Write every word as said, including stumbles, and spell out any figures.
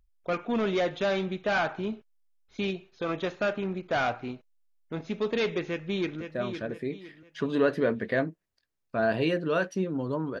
Qualcuno li ha già invitati? Sì, sono già stati invitati. Non si potrebbe servirli بتاع مش عارف ايه. شوف دلوقتي بقت بكام. فهي دلوقتي الموضوع مبقاش